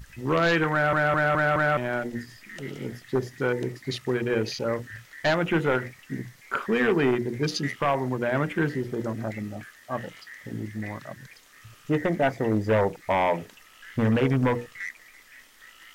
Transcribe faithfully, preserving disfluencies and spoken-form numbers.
right around, around, around, around, and it's just uh, it's just what it is. So amateurs are clearly the distance problem with amateurs is they don't have enough of it. They need more of it. Do you think that's a result of, you know, maybe most